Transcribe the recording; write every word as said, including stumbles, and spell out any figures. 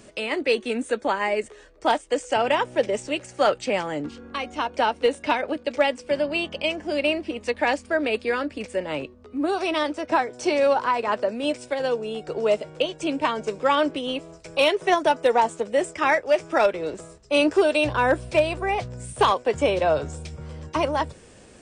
and baking supplies, plus the soda for this week's float challenge. I topped off this cart with the breads for the week, including pizza crust for make your own pizza night. Moving on to cart two, I got the meats for the week with eighteen pounds of ground beef and filled up the rest of this cart with produce, including our favorite salt potatoes. I left